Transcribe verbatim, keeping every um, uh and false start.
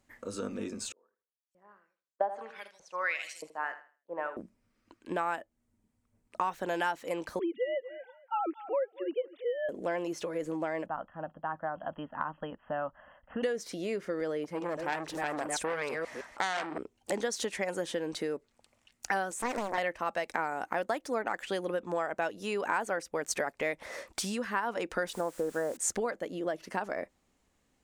That was an amazing story. Yeah, that's an incredible story. I think that, you know, not often enough in collegiate um, sports do we get to learn these stories and learn about kind of the background of these athletes. So kudos to you for really taking the time to find that story. Um, and just to transition into a slightly lighter topic, uh, I would like to learn actually a little bit more about you as our sports director. Do you have a personal favorite sport that you like to cover?